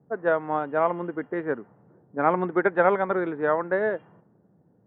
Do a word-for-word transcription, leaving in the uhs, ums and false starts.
జనాల ముందు పెట్టేశారు. జనాల ముందు పెట్టారు. జనాలకు అందరూ తెలుసు. ఏమంటే